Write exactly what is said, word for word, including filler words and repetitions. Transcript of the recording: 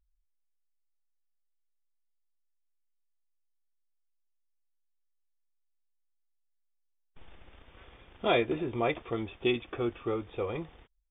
Hi, this is Mike from Stagecoach Road Sewing.